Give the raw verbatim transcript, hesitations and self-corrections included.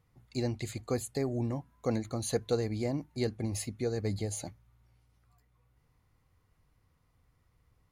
Identificó este uno con el concepto de bien y el principio de belleza.